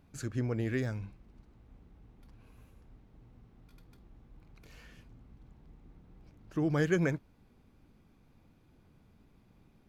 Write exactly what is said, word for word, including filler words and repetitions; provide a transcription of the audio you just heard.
สื่อพิมพ์วันนี้หรือยังรู้ไหมเรื่องนั้น